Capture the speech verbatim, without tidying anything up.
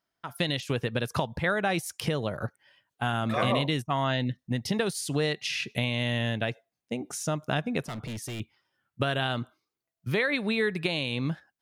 not finished with it, but it's called Paradise Killer. Um, oh. And it is on Nintendo Switch, and I think something, I think it's on P C, but um, very weird game.